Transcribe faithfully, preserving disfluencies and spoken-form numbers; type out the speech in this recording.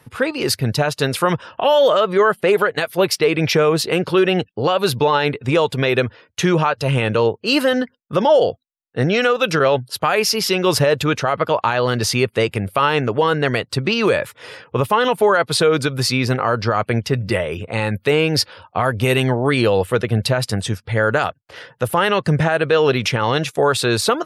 previous contestants from all of your favorite Netflix dating shows, including Love is Blind, The Ultimatum, Too Hot to Handle, even The Mole. And you know the drill. Spicy singles head to a tropical island to see if they can find the one they're meant to be with. Well, the final four episodes of the season are dropping today, and things are getting real for the contestants who've paired up. The final compatibility challenge forces some of